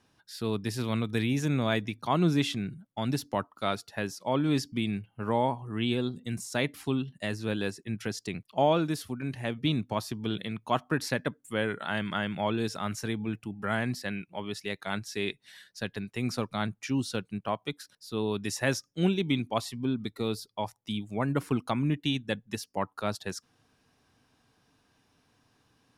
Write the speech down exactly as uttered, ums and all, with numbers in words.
So this is one of the reason why the conversation on this podcast has always been raw, real, insightful, as well as interesting. All this wouldn't have been possible in corporate setup where i'm i'm always answerable to brands, and obviously I can't say certain things or can't choose certain topics. So this has only been possible because of the wonderful community that this podcast has.